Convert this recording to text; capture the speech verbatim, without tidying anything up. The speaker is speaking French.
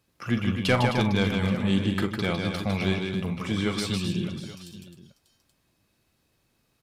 Plus d'une quarantaine d'avions et hélicoptères étrangers, dont plusieurs civils.